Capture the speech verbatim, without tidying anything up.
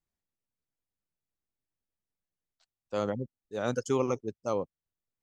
تمام، يعني يعني انت شغلك بالتوا.